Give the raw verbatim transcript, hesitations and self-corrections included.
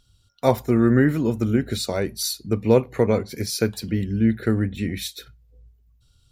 After the removal of the leukocytes, the blood product is said to be leukoreduced.